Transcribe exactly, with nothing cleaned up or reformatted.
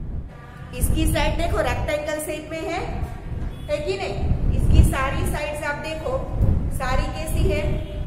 इसकी साइड देखो rectangle shape में है, है कि नहीं? इसकी सारी साइड्स आप देखो सारी कैसी है,